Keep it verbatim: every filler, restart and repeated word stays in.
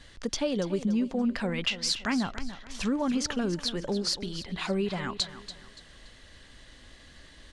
The tailor, with newborn courage, sprang up, threw on his clothes with all speed, and hurried out.